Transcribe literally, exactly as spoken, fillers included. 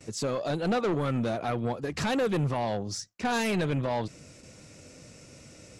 So an- another one that I want that kind of involves kind of involves